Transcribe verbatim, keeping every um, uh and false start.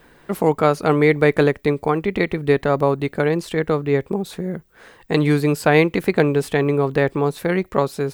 Forecasts are made by collecting quantitative data about the current state of the atmosphere and using scientific understanding of the atmospheric process